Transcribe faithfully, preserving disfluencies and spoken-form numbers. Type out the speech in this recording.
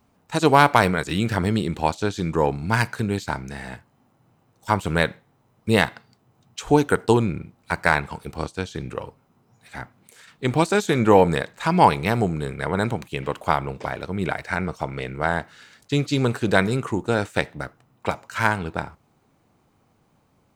ถ้าจะว่าไปมันอาจจะยิ่งทำให้มี imposter syndrome มากขึ้นด้วยซ้ำนะฮะความสำเร็จเนี่ยช่วยกระตุ้นอาการของ imposter syndrome นะครับ imposter syndrome เนี่ยถ้ามองอย่างแง่มุมหนึ่งนะวันนั้นผมเขียนบทความลงไปแล้วก็มีหลายท่านมาคอมเมนต์ว่าจริงๆมันคือ Dunning-Kruger effect แบบกลับข้างหรือเปล่า